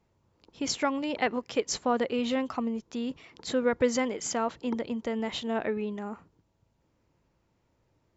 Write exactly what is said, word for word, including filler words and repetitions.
he strongly advocates for the Asian community to represent itself in the international arena